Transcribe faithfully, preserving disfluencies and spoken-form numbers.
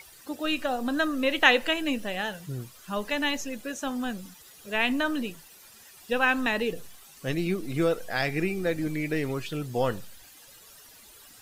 को कोई मतलब मेरे टाइप का ही नहीं था यार. How can I sleep with someone randomly जब I am married? And you you are agreeing that you need an emotional bond.